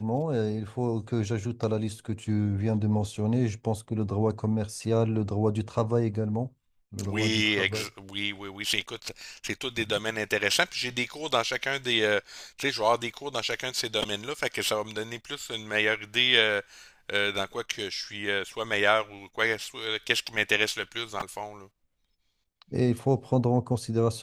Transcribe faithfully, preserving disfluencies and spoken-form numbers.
Bon, euh, il faut que j'ajoute à la liste que tu viens de mentionner. Je pense que le droit commercial, le droit du travail également. Le droit du Oui, travail. ex- oui, oui, oui. C'est, écoute, c'est tous des domaines intéressants. Puis j'ai des cours dans chacun des, euh, tu sais, je vais avoir des cours dans chacun de ces domaines-là. Fait que ça va me donner plus une meilleure idée euh, euh, dans quoi que je suis euh, soit meilleur ou quoi, soit qu'est-ce qui m'intéresse le plus dans le fond là. Et il faut prendre en considération